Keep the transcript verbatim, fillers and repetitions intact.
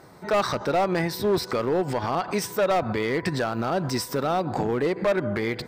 का खतरा महसूस करो, वहां इस तरह बैठ जाना जिस तरह घोड़े पर बैठ